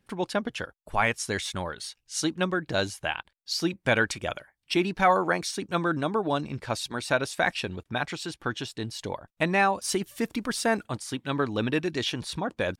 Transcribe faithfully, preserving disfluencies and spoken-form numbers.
comfortable temperature, quiets their snores. Sleep Number does that. Sleep better together. J D Power ranks Sleep Number number one in customer satisfaction with mattresses purchased in-store. And now, save fifty percent on Sleep Number limited edition smart beds